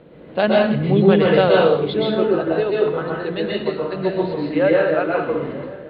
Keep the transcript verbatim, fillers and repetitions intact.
están en muy buen estado y yo lo planteo permanentemente cuando tengo posibilidad de hablar con ellos.